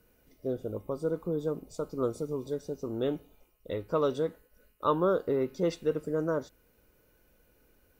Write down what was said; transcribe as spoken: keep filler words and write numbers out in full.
Gittikten sonra pazara koyacağım. Satılan satılacak, satılmayan e, kalacak. Ama e, cash'leri filan her